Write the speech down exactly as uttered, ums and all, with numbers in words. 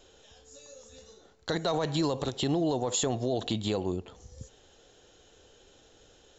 Когда водила протянула, во всем волки делают.